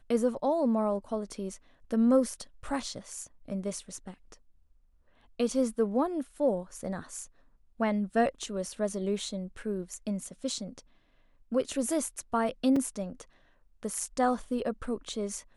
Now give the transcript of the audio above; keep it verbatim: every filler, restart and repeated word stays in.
is of all moral qualities the most precious in this respect. It is the one force in us, when virtuous resolution proves insufficient, which resists by instinct the stealthy approaches